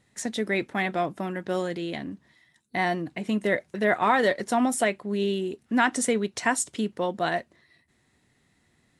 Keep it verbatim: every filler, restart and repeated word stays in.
such a great point about vulnerability. And and I think there there are there it's almost like we, not to say we test people, but